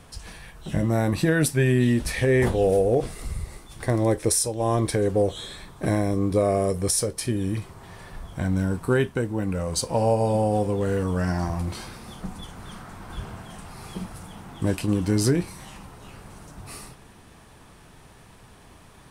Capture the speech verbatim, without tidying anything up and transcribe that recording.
And then here's the table, kind of like the salon table, and uh, the settee. And they're great big windows all the way around. Making you dizzy?